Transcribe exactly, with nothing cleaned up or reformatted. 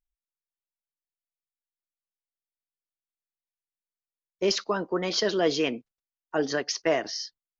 És quan coneixes la gent, els experts.